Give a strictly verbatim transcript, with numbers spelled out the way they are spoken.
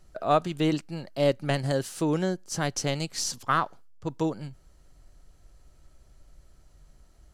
op i vælten, at man havde fundet Titanics vrag på bunden?